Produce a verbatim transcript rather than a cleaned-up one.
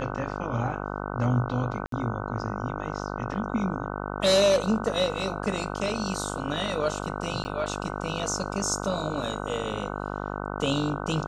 até falar, dar um toque aqui, uma coisa ali, mas é tranquilo, né? É, então, é, eu creio que é isso, né? Eu acho que tem, eu acho que tem essa questão, é, é, tem, tem